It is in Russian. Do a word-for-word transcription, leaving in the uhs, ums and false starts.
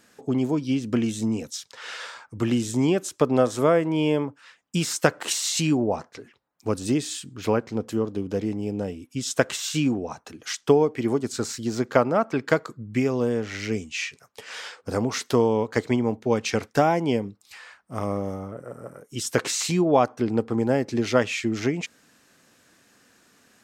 У него есть близнец. Близнец под названием Истаксиуатль. Вот здесь желательно твердое ударение на «и». Истаксиуатль, что переводится с языка натль как «белая женщина». Потому что, как минимум по очертаниям, Истаксиуатль напоминает лежащую женщину.